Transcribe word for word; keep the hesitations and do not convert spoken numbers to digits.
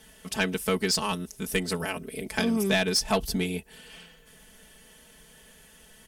time to focus on the things around me, and kind mm-hmm. of that has helped me